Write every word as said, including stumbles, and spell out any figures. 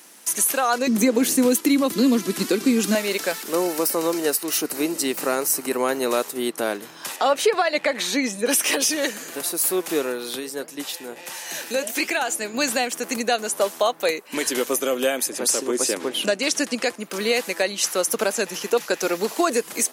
страны, где больше всего стримов, ну и, может быть, не только Южная Америка. Ну, в основном меня слушают в Индии, Франции, Германии, Латвии, Италии. А вообще, Валя, как жизнь? Расскажи. Да все супер, жизнь отличная. Ну, это прекрасно. Мы знаем, что ты недавно стал папой. Мы тебя поздравляем с этим спасибо, событием. Надеюсь, что это никак не повлияет на количество стопроцентных хитов, которые выходят из